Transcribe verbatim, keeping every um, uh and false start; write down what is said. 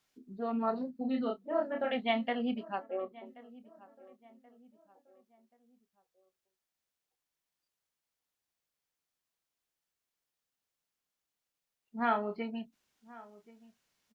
जो normal movies होती है उनमें थोड़ी जेंटल ही दिखाते हो तुम। हाँ मुझे भी।